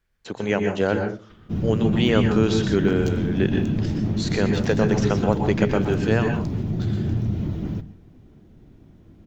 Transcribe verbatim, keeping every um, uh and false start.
Seconde Guerre mondiale. On oublie un peu ce que le, le ce qu'un dictateur d'extrême droite est capable de faire.